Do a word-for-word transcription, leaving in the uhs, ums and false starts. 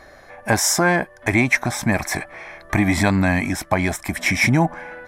Эссе «Речка смерти», привезенное из поездки в Чечню